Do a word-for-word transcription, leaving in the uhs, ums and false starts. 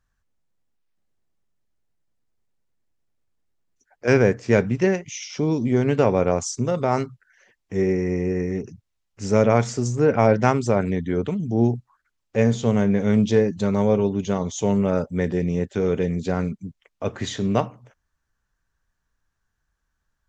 Evet ya, bir de şu yönü de var aslında. Ben eee, zararsızlığı erdem zannediyordum. Bu en son hani önce canavar olacaksın, sonra medeniyeti öğreneceksin akışından.